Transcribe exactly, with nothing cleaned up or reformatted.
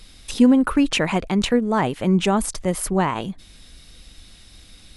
human creature had entered life in just this way.